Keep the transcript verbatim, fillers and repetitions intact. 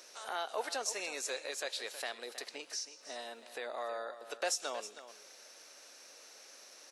Uh, overtone singing is, a, is actually a family of techniques, and there are the best known